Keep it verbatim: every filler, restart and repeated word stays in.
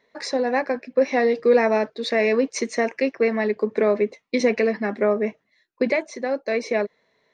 Tahaks sulle vägagi põhjaliku ülevaatuse ja võtsid sealt kõikvõimalikud proovid, isegi lõhnaproovi, kuid jätsid auto esialgu